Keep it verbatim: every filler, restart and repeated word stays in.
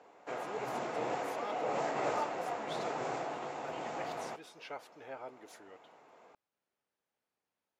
Er wurde von seinem Vater als Wüstenmädchen an die Rechtswissenschaften herangeführt.